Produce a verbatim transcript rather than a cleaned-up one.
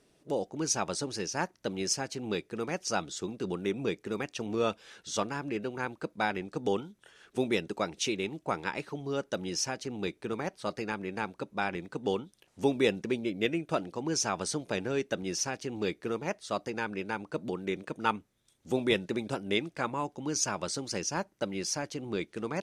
Bộ có mưa rào và dông rải rác, tầm nhìn xa trên mười ki lô mét, giảm xuống từ bốn đến mười ki lô mét trong mưa, gió Nam đến Đông Nam cấp ba đến cấp bốn. Vùng biển từ Quảng Trị đến Quảng Ngãi không mưa, tầm nhìn xa trên mười ki lô mét, gió Tây Nam đến Nam cấp ba đến cấp bốn. Vùng biển từ Bình Định đến Ninh Thuận có mưa rào và dông vài nơi, tầm nhìn xa trên mười ki lô mét, gió Tây Nam đến Nam cấp bốn đến cấp năm. Vùng biển từ Bình Thuận đến Cà Mau có mưa rào và dông rải rác, tầm nhìn xa trên mười ki lô mét,